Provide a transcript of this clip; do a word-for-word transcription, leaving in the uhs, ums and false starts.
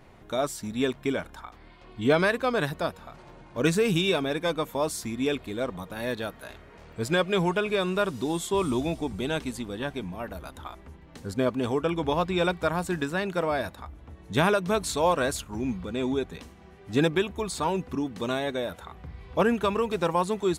का serial killer था। ये अमेरिका में रहता था और इसे ही अमेरिका का फर्स्ट सीरियल किलर बताया जाता है। इसने अपने होटल के अंदर दो सौ लोगों को बिना किसी वजह के मार डाला था। इसने अपने होटल को बहुत ही अलग तरह से डिजाइन करवाया था, जहां लगभग सौ रेस्ट रूम बने हुए थे जिन्हें बिल्कुल साउंड प्रूफ बनाया गया था और इन कमरों के दरवाजों को इस